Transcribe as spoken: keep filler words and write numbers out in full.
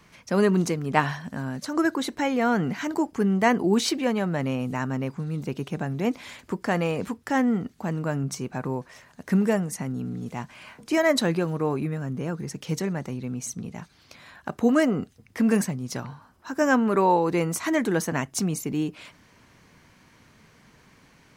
자, 오늘 문제입니다. 어, 천구백구십팔 년 한국 분단 오십여 년 만에 남한의 국민들에게 개방된 북한의 북한 관광지 바로 금강산입니다. 뛰어난 절경으로 유명한데요. 그래서 계절마다 이름이 있습니다. 아, 봄은 금강산이죠. 화강암으로 된 산을 둘러싼 아침 이슬이